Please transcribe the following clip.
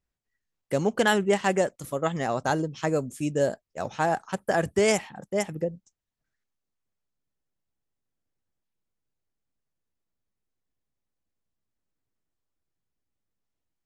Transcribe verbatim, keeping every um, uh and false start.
كان ممكن اعمل بيها حاجه تفرحني، او اتعلم حاجه مفيده، او ح- حتى ارتاح ارتاح بجد.